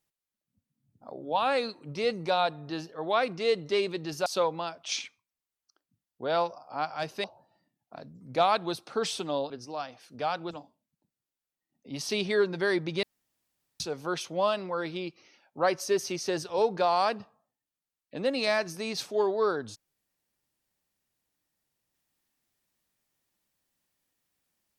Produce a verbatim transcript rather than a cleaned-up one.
Why did God, or why did David desire so much? Well, I, I think God was personal in his life. God was. You see here in the very beginning of verse one where he writes this, he says, "O God," and then he adds these four words.